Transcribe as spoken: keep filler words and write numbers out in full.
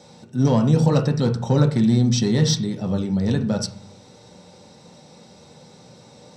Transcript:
לא, אני יכול לתת לו את כל הכלים שיש לי, אבל אם הילד בעצמו